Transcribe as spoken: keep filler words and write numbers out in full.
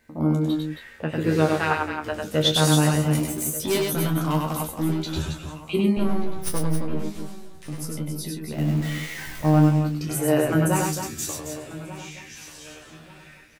und dafür gesorgt haben, dass der Stamm weiterhin existiert, sondern auch aufgrund Bindung zum, zu den Zyklen. Und diese, man sagt,